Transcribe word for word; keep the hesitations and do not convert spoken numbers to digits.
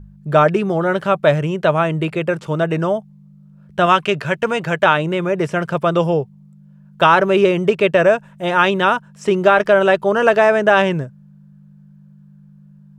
गाॾी मोड़ण खां पहिरीं तव्हां इंडिकेटरु छो न ॾिनो? तव्हां खे घटि में घटि आईने में ॾिसणु खपंदो हो। कार में इहे इंडिकेटर ऐं आईना सींगार करण लाइ कोन लॻाया वेंदा आहिनि।